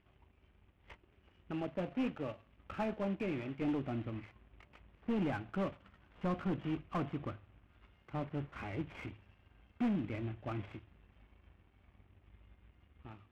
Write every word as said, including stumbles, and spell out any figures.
那么在这个开关电源电路当中，这两个肖特基二极管它是采取并联的关系啊，